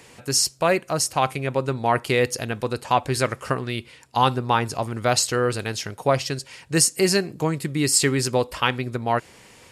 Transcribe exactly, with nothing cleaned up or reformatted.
Despite us talking about the market and about the topics that are currently on the minds of investors and answering questions, this isn't going to be a series about timing the market.